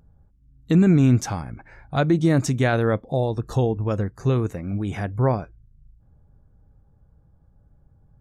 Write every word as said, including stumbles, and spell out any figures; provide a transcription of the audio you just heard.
In the meantime, I began to gather up all the cold weather clothing we had brought.